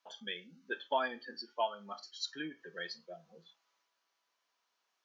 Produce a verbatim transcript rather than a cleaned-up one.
mean that biointensive farming must exclude the raising of animals.